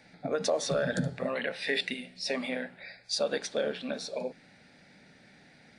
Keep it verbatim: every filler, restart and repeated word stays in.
But it's also at a burn rate of fifty, same here, so the explosion is over.